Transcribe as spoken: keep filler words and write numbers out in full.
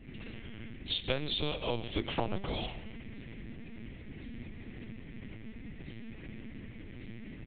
Spencer of the Chronicle.